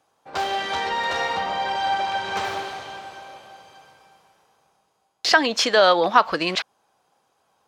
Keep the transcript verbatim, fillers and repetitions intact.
上一期的文化苦丁